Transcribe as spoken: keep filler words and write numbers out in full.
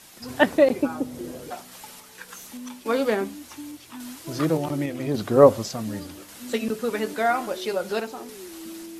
Where you been? Zito wanted me to meet his girl for some reason. So you approving his girl, but she look good or something?